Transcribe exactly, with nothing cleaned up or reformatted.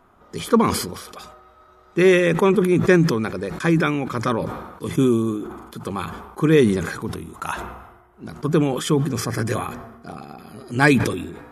で一晩過ごすと。でこの時にテントの中で怪談を語ろうというちょっとまあクレイジーなことというか、とても正気の沙汰ではないという